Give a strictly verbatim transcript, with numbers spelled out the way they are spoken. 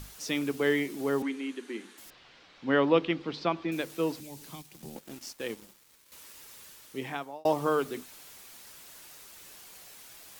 seem to be where we need to be. We are looking for something that feels more comfortable and stable. We have all heard the